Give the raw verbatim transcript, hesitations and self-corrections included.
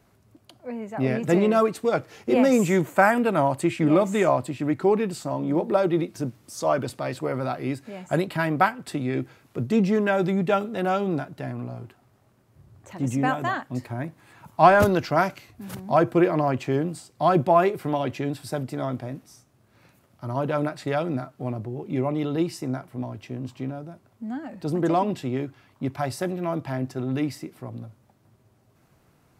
Is that yeah, what you then do? You know it's worked. It yes. means you've found an artist, you yes. love the artist, you recorded a song, you uploaded it to cyberspace, wherever that is, yes. and it came back to you. But did you know that you don't then own that download? Tell did us you about know that. that. Okay. I own the track. Mm-hmm. I put it on iTunes. I buy it from iTunes for seventy-nine pence. And I don't actually own that one I bought. You're only leasing that from iTunes. Do you know that? No. It doesn't I belong didn't. to you. You pay seventy-nine pounds to lease it from them.